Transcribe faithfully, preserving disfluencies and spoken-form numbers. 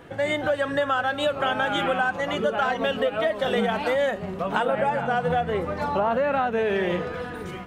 नहीं, इनको हमने मारा नहीं और कान्हा जी बुलाते नहीं तो ताजमहल देख के चले जाते हैं। Hello guys, Radhe Radhe Radhe Radhe.